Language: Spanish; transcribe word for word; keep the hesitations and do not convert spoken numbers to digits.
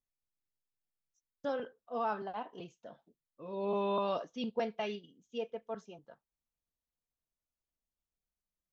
Sol o hablar, listo. Oh, cincuenta y siete por ciento.